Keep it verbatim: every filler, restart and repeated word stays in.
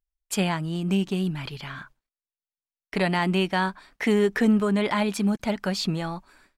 재앙이 네게 임하리라. 그러나 네가 그 근본을 알지 못할 것이며